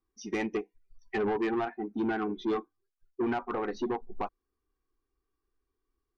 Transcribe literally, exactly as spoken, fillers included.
Presidente, el gobierno argentino anunció una progresiva ocupación